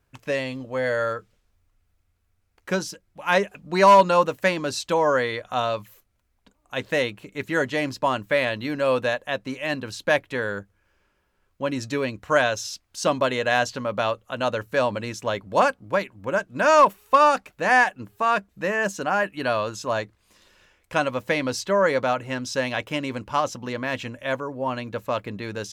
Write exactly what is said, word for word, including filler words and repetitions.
thing where, because I we all know the famous story of, I think, if you're a James Bond fan, you know that at the end of Spectre, when he's doing press, somebody had asked him about another film, and he's like, what? Wait, what? No, fuck that, and fuck this, and I, you know, it's like kind of a famous story about him saying, I can't even possibly imagine ever wanting to fucking do this